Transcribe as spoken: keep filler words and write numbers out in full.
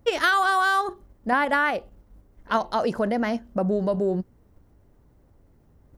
เอาเอาเอาได้ได้เอาเอาอีกคนได้ไหมบาบูมบาบูม